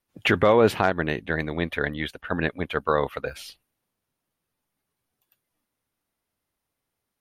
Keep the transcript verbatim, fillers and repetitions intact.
Jerboas hibernate during the winter and use the permanent winter burrow for this.